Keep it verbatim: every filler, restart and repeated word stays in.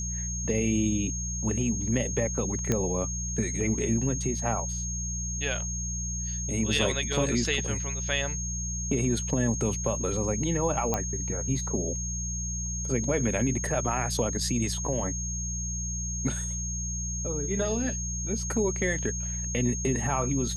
they when he met back up with Killua, they, they went to his house. Yeah. And he was well, yeah, like, when they go to save him from the fam. Yeah, he was playing with those butlers. I was like, you know what? I like this guy. He's cool. I was like, wait a minute, I need to cut my eye so I can see this coin. I was like, you know what? This is a cool character. And, and how he was